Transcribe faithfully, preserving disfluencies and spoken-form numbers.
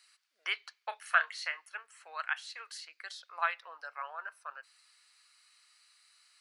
Dit opfangsintrum foar asylsikers leit ûnder râne fan it